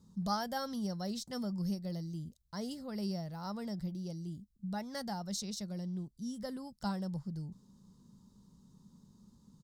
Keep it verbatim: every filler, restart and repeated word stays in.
ಬಾದಾಮಿಯ ವೈಷ್ಣವ ಗುಹೆಗಳಲ್ಲಿ, ಐಹೊಳೆಯ ರಾವಣಘಡಿಯಲ್ಲಿ ಬಣ್ಣದ ಅವಶೇಷಗಳನ್ನು ಈಗಲೂ ಕಾಣಬಹುದು.